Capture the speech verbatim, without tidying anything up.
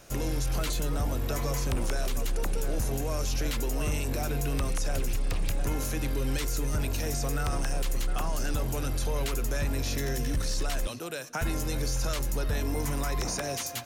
Blues punching, I'm a dug off in the valley. Wolf of Wall Street, but we ain't gotta do no tally. Blew fifty, but make two hundred K, so now I'm happy. I don't end up on a tour with a bag next year, you can slack. Don't do that. How these niggas tough, but they moving like they sassy.